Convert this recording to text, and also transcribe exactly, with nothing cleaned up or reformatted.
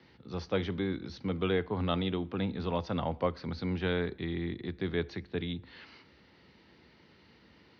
Zas tak, že by jsme byli jako hnaný do úplné izolace, naopak si myslím, že i, i ty věci, které